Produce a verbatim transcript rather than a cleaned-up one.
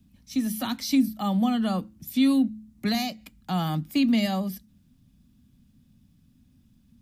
She's a sock. She's um, one of the few black um, females